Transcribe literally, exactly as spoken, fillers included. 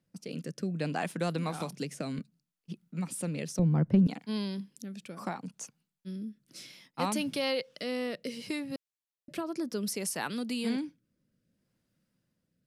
att jag inte tog den där. För då hade man ja. fått liksom massa mer sommarpengar. Mm, jag förstår. Skönt. Mm. Jag ja. tänker, eh, hur... Vi har pratat lite om C S N och det är ju mm.